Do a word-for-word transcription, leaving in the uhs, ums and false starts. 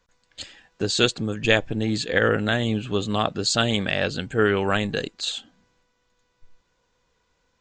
The system of Japanese-era names was not the same as imperial reign dates.